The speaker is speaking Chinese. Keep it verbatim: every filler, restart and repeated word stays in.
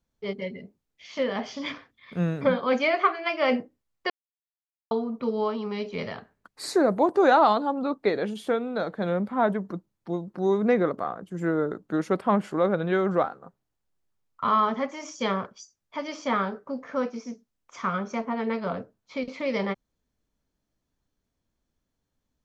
对对对，是的，是的。嗯，我觉得他们那个都多，有没有觉得？是的，不过豆芽好像他们都给的是生的，可能怕就不不不那个了吧，就是比如说烫熟了，可能就软了。哦，他就想，他就想顾客就是尝一下它的那个脆脆的那。